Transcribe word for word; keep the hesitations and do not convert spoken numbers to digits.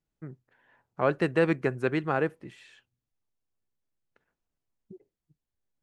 مم. حاولت اديها بالجنزبيل معرفتش.